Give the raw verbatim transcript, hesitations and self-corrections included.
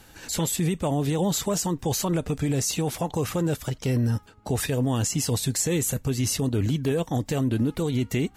sont suivis par environ soixante pour cent de la population francophone africaine, confirmant ainsi son succès et sa position de leader en termes de notoriété